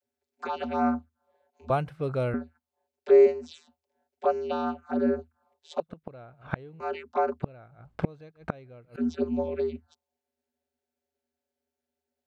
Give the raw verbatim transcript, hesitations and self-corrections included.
गानहा, बान्धवगढ़, पेंच, पन्ना आरो सतपुरा हायुङारि पार्कफोरा project tiger ओनसोल महरै